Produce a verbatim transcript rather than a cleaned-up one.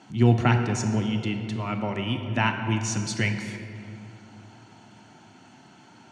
your practice and what you did to my body, that with some strength